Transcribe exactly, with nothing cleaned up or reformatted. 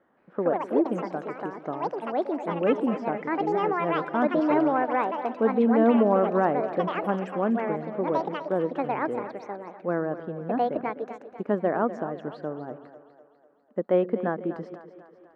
For what sleeping Socrates thought, and waking Socrates has never consciously, would be no more right would be no more right than to punish one twin for what his brother twin did, whereof he knew nothing, because their outsides were so like, that they could not be distinct.